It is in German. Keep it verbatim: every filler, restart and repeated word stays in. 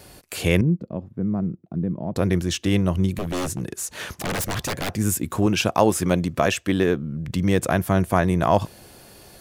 kennt, auch wenn man an dem Ort, an dem sie stehen, noch nie gewesen ist. Aber das macht ja gerade dieses Ikonische aus. Ich meine, die Beispiele, die mir jetzt einfallen, fallen Ihnen auch